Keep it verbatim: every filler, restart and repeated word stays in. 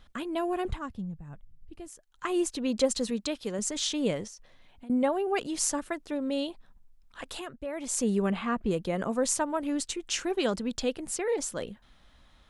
I know what I'm talking about, because I used to be just as ridiculous as she is. And knowing what you suffered through me, I can't bear to see you unhappy again over someone who's too trivial to be taken seriously.